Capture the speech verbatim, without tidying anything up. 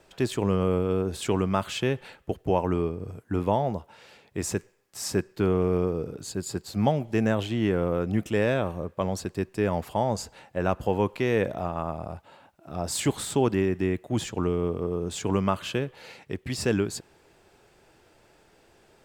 acheter sur le, sur le marché pour pouvoir le, le vendre. Et cette, cette, euh, cette, cette manque d'énergie euh, nucléaire pendant cet été en France, elle a provoqué à, à sursaut des, des coûts sur le, sur le marché. Et puis c'est le...